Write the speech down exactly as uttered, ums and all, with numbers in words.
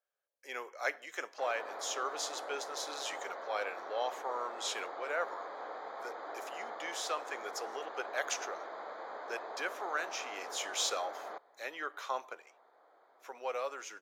you know, I, you can apply it in services businesses, you can apply it in law firms, you know, whatever. That if you do something that's a little bit extra, that differentiates yourself and your company from what others are